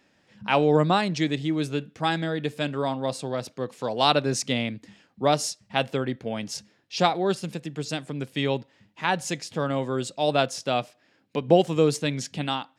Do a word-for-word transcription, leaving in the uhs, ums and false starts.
I will remind you that he was the primary defender on Russell Westbrook for a lot of this game. Russ had thirty points, shot worse than fifty percent from the field, had six turnovers, all that stuff. But both of those things cannot